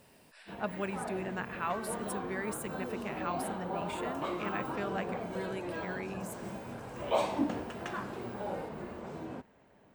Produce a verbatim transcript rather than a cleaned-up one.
of what he's doing in that house. It's a very significant house in the nation, and I feel like it really carries